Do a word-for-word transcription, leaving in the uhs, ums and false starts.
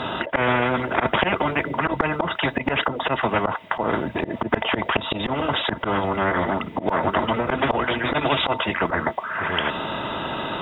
Euh, après, on est, globalement, ce qui se dégage comme ça, sans avoir débattu avec précision, c'est qu'on a, on, voilà, on a le, le même ressenti globalement.